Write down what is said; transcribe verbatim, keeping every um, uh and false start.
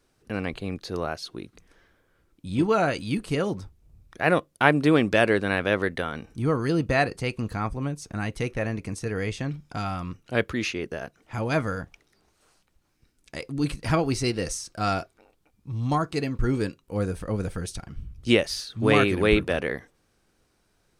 and then I came to last week. You uh, you killed. I don't. I'm doing better than I've ever done. You are really bad at taking compliments, and I take that into consideration. Um, I appreciate that. However, I, we how about we say this? Uh, market improvement over the over the first time. Yes, way way better.